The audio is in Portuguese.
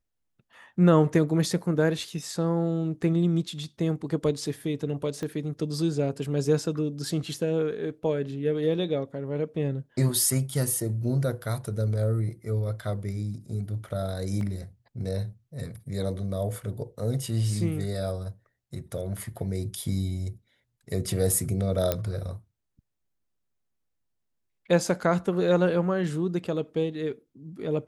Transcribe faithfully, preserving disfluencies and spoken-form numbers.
Não, tem algumas secundárias que são tem limite de tempo que pode ser feita, não pode ser feita em todos os atos, mas essa do, do cientista eh, pode, e é, e é legal, cara, vale a pena. Eu sei que a segunda carta da Mary eu acabei indo pra ilha, né? É, virando náufrago antes de ver Sim. ela. Então ficou meio que eu tivesse ignorado ela. Essa carta, ela é uma ajuda que ela pede, ela